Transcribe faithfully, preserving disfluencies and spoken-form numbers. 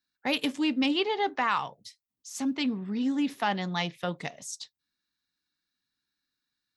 right? If we made it about something really fun and life focused,